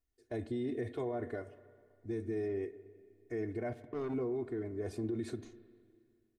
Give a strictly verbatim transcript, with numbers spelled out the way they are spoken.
Aquí esto abarca desde el gráfico del logo, que vendría siendo el isotipo,